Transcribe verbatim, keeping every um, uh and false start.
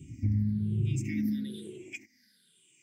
That was kind of funny.